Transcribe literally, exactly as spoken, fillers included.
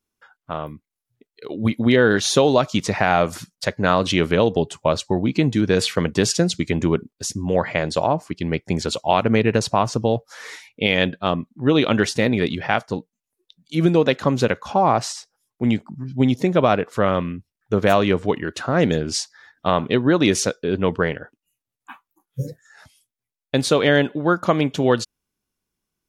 Um, we we are so lucky to have technology available to us where we can do this from a distance. We can do it more hands off. We can make things as automated as possible, and um, really understanding that you have to, even though that comes at a cost, when you when you think about it from the value of what your time is, um, it really is a no-brainer. And so, Aaron, we're coming towards